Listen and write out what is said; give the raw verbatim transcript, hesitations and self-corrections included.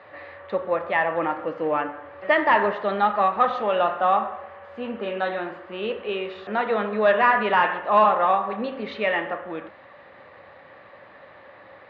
csoportjára vonatkozóan. Szent Ágostonnak a hasonlata szintén nagyon szép, és nagyon jól rávilágít arra, hogy mit is jelent a kultusz.